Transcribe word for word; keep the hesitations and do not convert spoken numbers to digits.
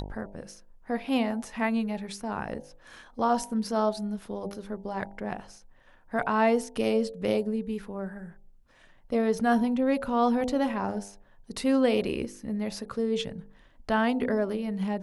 purpose. Her hands, hanging at her sides, lost themselves in the folds of her black dress. Her eyes gazed vaguely before her. There was nothing to recall her to the house. The two ladies, in their seclusion, dined early and had